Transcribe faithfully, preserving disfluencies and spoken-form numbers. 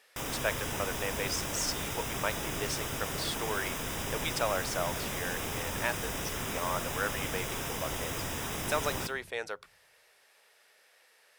perspective from other fan bases and see what we might be missing from the story that we tell ourselves here in Athens and beyond, and wherever you may be, Buckheads. It sounds like Missouri fans are